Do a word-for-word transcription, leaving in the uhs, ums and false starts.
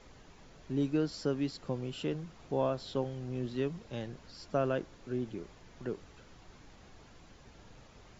Legal Service Commission, Hua Song Museum and Starlight Radio Road.